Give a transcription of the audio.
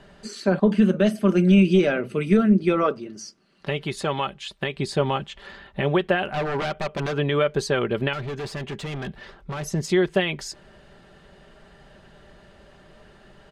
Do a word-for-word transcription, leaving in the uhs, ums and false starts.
I hope you the best for the new year, for you and your audience. Thank you so much. Thank you so much. And with that, I will wrap up another new episode of Now Hear This Entertainment. My sincere thanks